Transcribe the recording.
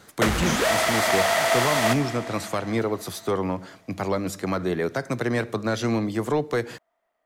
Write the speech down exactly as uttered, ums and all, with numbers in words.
В политическом смысле, то вам нужно трансформироваться в сторону парламентской модели. Вот так, например, под нажимом Европы